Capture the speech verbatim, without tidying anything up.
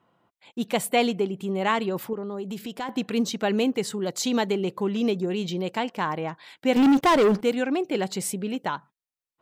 I castelli dell'itinerario furono edificati principalmente sulla cima delle colline di origine calcarea per limitare ulteriormente l'accessibilità.